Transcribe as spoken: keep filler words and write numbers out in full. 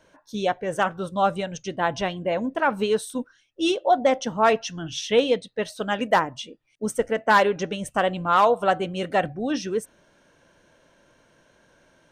que apesar dos nove anos de idade ainda é um travesso, e Odete Reutemann, cheia de personalidade. O secretário de Bem-Estar Animal, Vladimir Garbúgio,